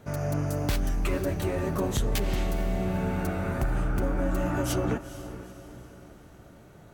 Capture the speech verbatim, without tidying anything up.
que me quiere consumir, no me deja solo.